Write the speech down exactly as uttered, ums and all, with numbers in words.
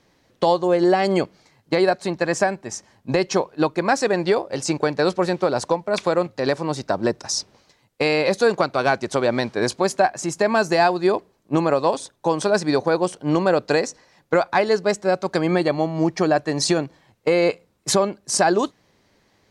todo el año. Y hay datos interesantes. De hecho, lo que más se vendió, el cincuenta y dos por ciento de las compras, fueron teléfonos y tabletas. Eh, esto en cuanto a gadgets, obviamente. Después está sistemas de audio, número dos, consolas y videojuegos, número tres. Pero ahí les va este dato que a mí me llamó mucho la atención. Eh, son salud,